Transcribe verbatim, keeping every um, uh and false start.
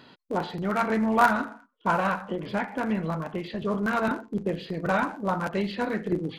La senyora Remolà farà exactament la mateixa jornada i percebrà la mateixa retribució.